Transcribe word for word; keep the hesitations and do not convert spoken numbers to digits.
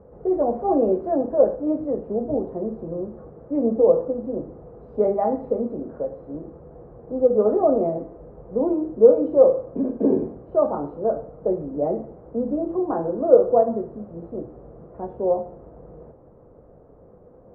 这种妇女政策机制逐步成型、运作推进，显然前景可期。一九九六年，刘刘玉秀受访时的语言已经充满了乐观的积极性。他说：“